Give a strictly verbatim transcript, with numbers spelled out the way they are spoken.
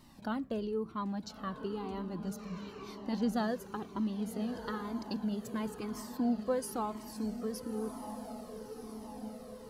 Can't tell you how much happy I am with this product. The results are amazing and it makes my skin super soft, super smooth.